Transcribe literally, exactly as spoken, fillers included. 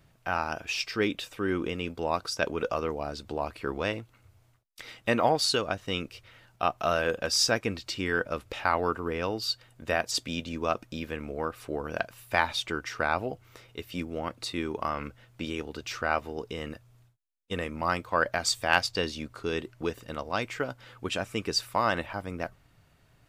uh, straight through any blocks that would otherwise block your way. And also, I think, uh, a, a second tier of powered rails that speed you up even more for that faster travel. If you want to um, be able to travel in in a minecart as fast as you could with an Elytra, which I think is fine, and having that